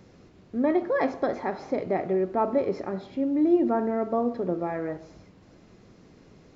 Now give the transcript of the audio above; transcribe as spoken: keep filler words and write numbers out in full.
medical experts have said that the Republic is extremely vulnerable to the virus